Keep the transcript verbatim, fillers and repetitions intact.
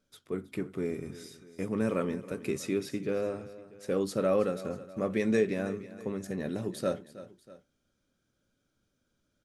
porque pues es una herramienta que sí o sí ya se va a usar ahora, o sea, más bien deberían como enseñarlas a usar.